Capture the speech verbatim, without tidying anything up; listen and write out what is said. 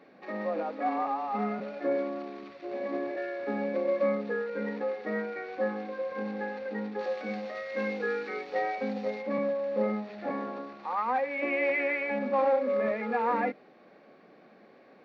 I don't think I